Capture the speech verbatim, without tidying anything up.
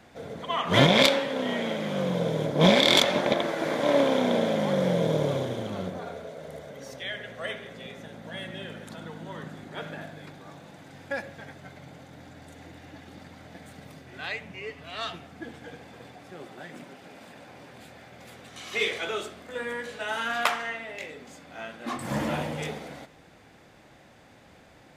Come on, Red. Be scared to break it, Jason. It's brand new. It's under warranty. Rep that thing, bro. Light it up. Feels nice. Here are those blurred lines. And I like it.